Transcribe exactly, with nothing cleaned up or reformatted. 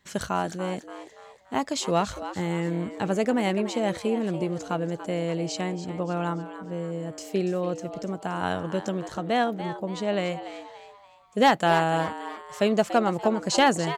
אף אחד, והיה קשוח, אבל זה גם הימים שהכי מלמדים אותך באמת להישען בבורא עולם, והתפילות, ופתאום אתה הרבה יותר מתחבר במקום של, אתה יודע, אתה לפעמים דווקא מהמקום הקשה הזה,